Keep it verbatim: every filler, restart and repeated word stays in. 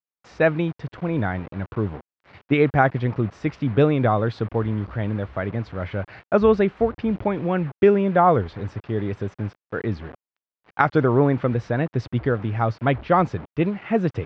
seventy to twenty-nine in approval. The aid package includes sixty billion dollars supporting Ukraine in their fight against Russia, as well as a fourteen point one billion dollars in security assistance for Israel. After the ruling from the Senate, the Speaker of the House, Mike Johnson, didn't hesitate